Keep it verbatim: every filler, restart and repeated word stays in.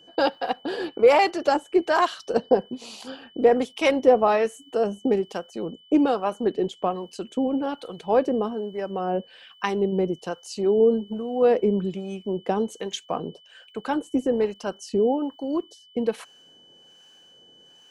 Wer hätte das gedacht? Wer mich kennt, der weiß, dass Meditation immer was mit Entspannung zu tun hat. Und heute machen wir mal eine Meditation nur im Liegen, ganz entspannt. Du kannst diese Meditation gut in der